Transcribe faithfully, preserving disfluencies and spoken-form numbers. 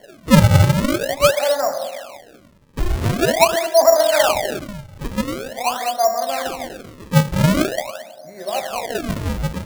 ఈ రాష్ట్రం